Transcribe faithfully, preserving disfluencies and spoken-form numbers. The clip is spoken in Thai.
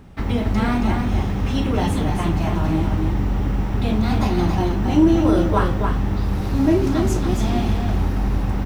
เดือนหน้าเนี่ยพี่ดูแลสัญญาณแกเราเนี่ยเดือนหน้าแต่งงานไปไม่ไม่เวิร์กกว่าไม่มีความสุขแน่